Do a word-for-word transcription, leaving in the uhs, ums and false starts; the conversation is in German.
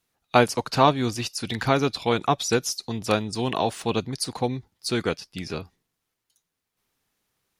Als Octavio sich zu den Kaisertreuen absetzt und seinen Sohn auffordert mitzukommen, zögert dieser.